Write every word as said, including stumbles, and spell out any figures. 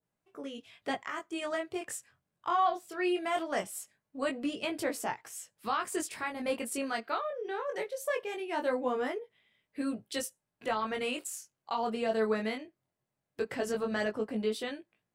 that at the Olympics, all three medalists would be intersex. Vox is trying to make it seem like, oh no, they're just like any other woman who just dominates all the other women because of a medical condition.